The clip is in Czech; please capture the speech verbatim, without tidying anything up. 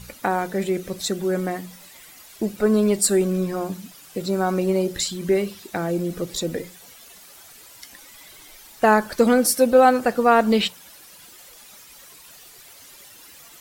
a každý potřebujeme úplně něco jiného. Každý máme jiný příběh a jiný potřeby. Tak tohle to byla taková dnešní